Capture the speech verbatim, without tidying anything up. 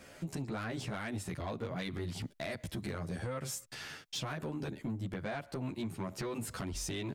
unten gleich rein, ist egal bei welchem App du gerade hörst. Schreib unten in die Bewertungen Informationen, das kann ich sehen,